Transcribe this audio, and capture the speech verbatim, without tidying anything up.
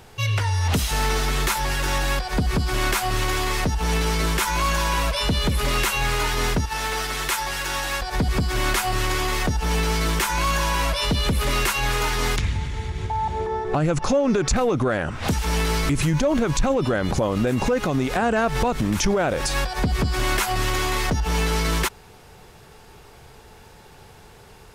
I have cloned a Telegram. If you don't have Telegram clone, then click on the Add App button to add it.